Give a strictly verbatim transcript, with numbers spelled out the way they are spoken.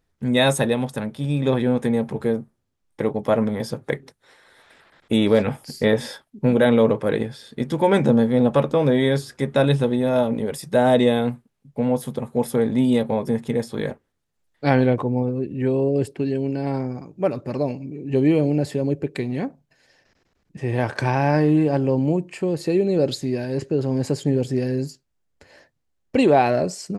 Ya salíamos tranquilos, yo no tenía por qué preocuparme en ese aspecto. Y bueno, es un gran logro para ellos. Y tú coméntame, en la parte donde vives, ¿qué tal es la vida universitaria? ¿Cómo es su transcurso del día cuando tienes que ir a estudiar? Ah, mira, como yo estudio en una, bueno, perdón, yo vivo en una ciudad muy pequeña. Eh, acá hay a lo mucho, sí hay universidades, pero son esas universidades privadas,